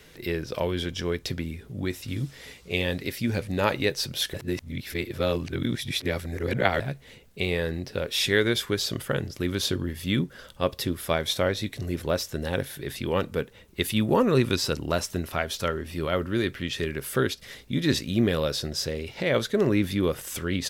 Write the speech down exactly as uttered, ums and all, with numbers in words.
It is always a joy to be with you. And if you have not yet subscribed, and uh, share this with some friends. Leave us a review up to five stars. You can leave less than that if, if you want, but if you want to leave us a less than five star review, I would really appreciate it. At first, you just email us and say, hey, I was going to leave you a three